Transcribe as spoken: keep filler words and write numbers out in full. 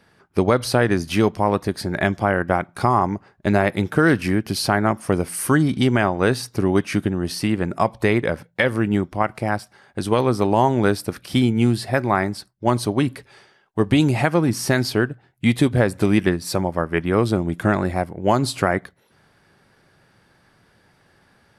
The website is geopolitics and empire dot com, and I encourage you to sign up for the free email list through which you can receive an update of every new podcast, as well as a long list of key news headlines once a week. We're being heavily censored. YouTube has deleted some of our videos, and we currently have one strike.